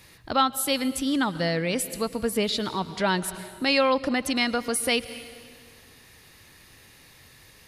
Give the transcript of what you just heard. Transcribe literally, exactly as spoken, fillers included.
About seventeen of the arrests were for possession of drugs. Mayoral Committee member for Safe